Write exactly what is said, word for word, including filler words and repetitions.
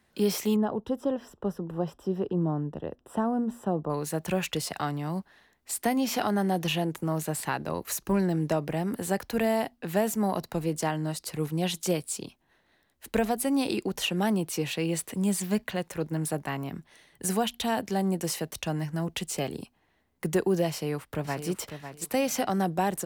Jeśli nauczyciel w sposób właściwy i mądry całym sobą zatroszczy się o nią, stanie się ona nadrzędną zasadą, wspólnym dobrem, za które wezmą odpowiedzialność również dzieci. Wprowadzenie i utrzymanie ciszy jest niezwykle trudnym zadaniem, zwłaszcza dla niedoświadczonych nauczycieli. Gdy uda się ją wprowadzić, staje się ona bardzo